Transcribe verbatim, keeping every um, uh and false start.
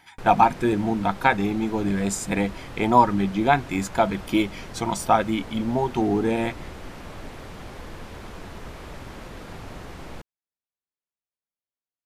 da parte del mondo accademico deve essere enorme e gigantesca, perché sono stati il motore